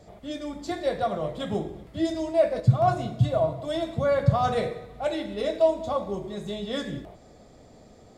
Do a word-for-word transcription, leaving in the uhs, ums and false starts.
ပြည်သူချစ်တဲ့တပ်မတော်ဖြစ်ဖို့ပြည်သူနဲ့တခြားစီဖြစ်အောင်သွေးခွဲထားတဲ့အဲ့ဒီ၄၃၆ကိုပြင်ဆင်ရေးသည်